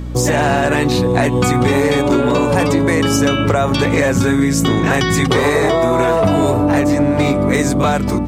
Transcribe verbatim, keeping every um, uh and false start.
Вся раньше о тебе думал, а теперь все правда, я зависну на тебе, дураку. Один миг, весь бар тут